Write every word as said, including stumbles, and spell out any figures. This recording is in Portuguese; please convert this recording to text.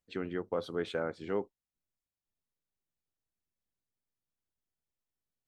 onde eu posso baixar esse jogo?